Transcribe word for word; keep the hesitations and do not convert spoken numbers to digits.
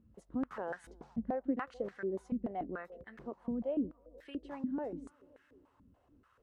This podcast, a co-production from the Super Network and Pop four D, featuring host